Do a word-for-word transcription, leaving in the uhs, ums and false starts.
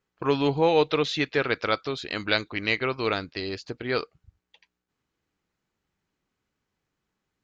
Produjo otros siete retratos en blanco y negro durante este período.